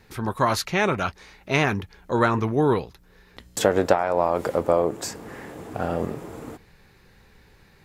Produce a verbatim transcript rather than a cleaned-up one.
from across Canada and around the world. Started dialogue about um,